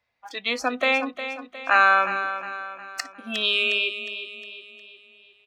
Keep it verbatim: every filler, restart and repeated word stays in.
to do something. Um, he